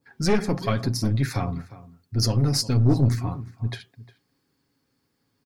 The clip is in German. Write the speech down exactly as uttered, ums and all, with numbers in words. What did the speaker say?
Sehr verbreitet sind die Farne, besonders der Wurmfarn mit